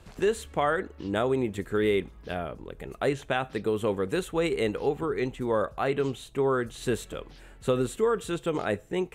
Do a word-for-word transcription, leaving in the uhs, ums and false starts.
This part, now we need to create uh, like an ice path that goes over this way and over into our item storage system. So the storage system, I think